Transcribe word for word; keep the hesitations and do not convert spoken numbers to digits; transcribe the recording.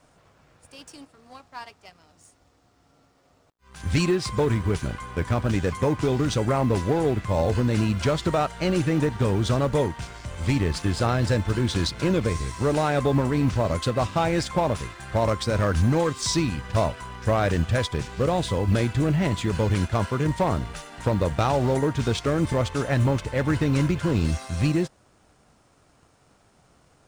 Stay tuned for more product demos. Vetus Boat Equipment, the company that boat builders around the world call when they need just about anything that goes on a boat. Vetus designs and produces innovative, reliable marine products of the highest quality, products that are North Sea tough, tried and tested, but also made to enhance your boating comfort and fun. From the bow roller to the stern thruster and most everything in between, Vetus